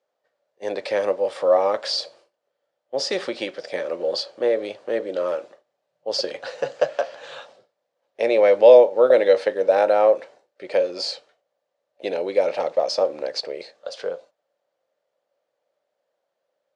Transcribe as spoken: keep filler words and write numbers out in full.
into Cannibal Ferox. We'll see if we keep with Cannibals. Maybe, maybe not. We'll see. Anyway, well, we're going to go figure that out because, you know, we got to talk about something next week. That's true.